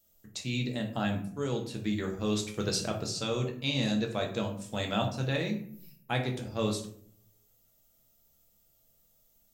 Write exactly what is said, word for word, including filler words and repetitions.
Teed, and I'm thrilled to be your host for this episode. And if I don't flame out today, I get to host